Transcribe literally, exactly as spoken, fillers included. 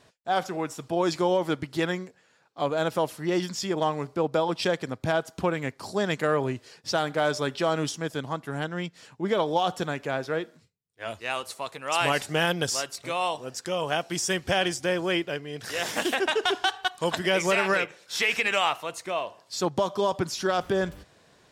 Afterwards, the boys go over the beginning of N F L free agency, along with Bill Belichick and the Pats putting a clinic early, signing guys like Jonnu Smith and Hunter Henry. We got a lot tonight, guys, right? Yeah, yeah. Let's fucking ride. It's March Madness. Let's go. Let's go. Happy Saint Patty's Day late, I mean. Yeah. Hope you guys exactly. let it rip. Shaking it off. Let's go. So buckle up and strap in.